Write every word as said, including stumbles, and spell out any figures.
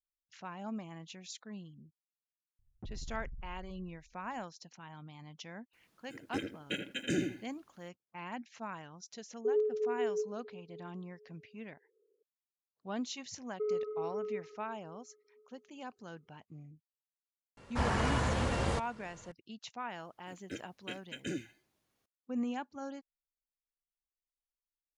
File Manager screen. To start adding your files to File Manager, click Upload, then click Add Files to select the files located on your computer. Once you've selected all of your files, click the Upload button. You will then see the progress of each file as it's uploaded. When the uploaded